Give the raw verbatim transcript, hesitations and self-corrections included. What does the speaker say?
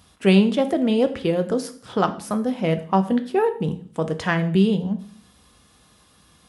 Strange as it may appear, those clumps on the head often cured me, for the time being.